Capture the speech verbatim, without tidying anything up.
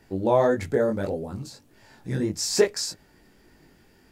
large bare metal ones. You'll need six